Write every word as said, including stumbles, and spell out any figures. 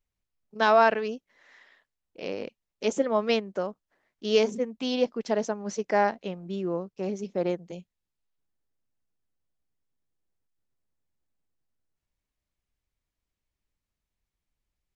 una Barbie, eh, es el momento y es sentir y escuchar esa música en vivo, que es diferente.